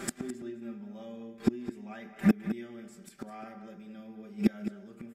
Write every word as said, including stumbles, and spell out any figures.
please leave them below. Please like the video and subscribe. Let me know what you guys are looking